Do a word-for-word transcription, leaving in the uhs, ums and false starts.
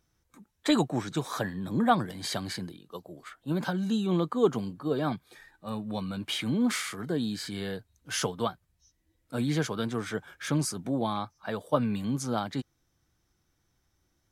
这个故事就很能让人相信的一个故事，因为它利用了各种各样呃我们平时的一些手段，呃一些手段就是生死簿啊，还有换名字啊，这